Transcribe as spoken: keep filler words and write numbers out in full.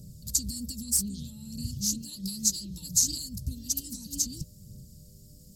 accidente vasculare și dacă acel pacient primește vaccin,